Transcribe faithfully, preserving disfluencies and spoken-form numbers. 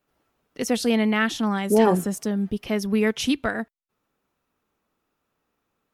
especially in a nationalized yeah. health system, because we are cheaper.